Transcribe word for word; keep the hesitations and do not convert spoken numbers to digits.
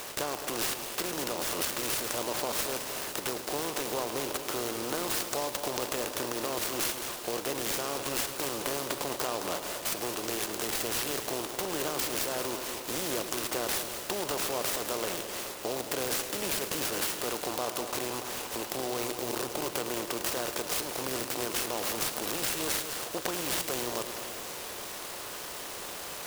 atos criminosos. Disse Ramaphosa, deu conta igualmente que não se pode combater criminosos organizados andando com calma, segundo mesmo disse agir com tolerância zero e aplicar toda a força da lei. Outras iniciativas para o combate ao crime incluem o recrutamento de cerca de cinco mil e quinhentos novos polícias. O país tem uma